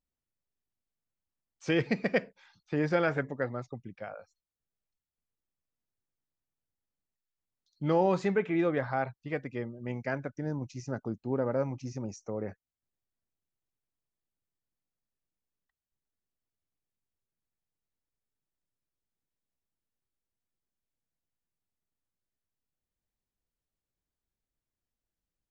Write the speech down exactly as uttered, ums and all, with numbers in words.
Sí, sí, son las épocas más complicadas. No, siempre he querido viajar. Fíjate que me me encanta, tienes muchísima cultura, ¿verdad? Muchísima historia.